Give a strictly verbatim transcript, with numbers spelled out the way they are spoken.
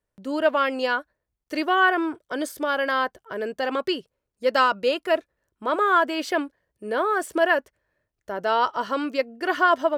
दूरवाण्या त्रिवारम् अनुस्मारणात् अनन्तरमपि यदा बेकर् मम आदेशं न अस्मरत् तदा अहं व्यग्रः अभवम्।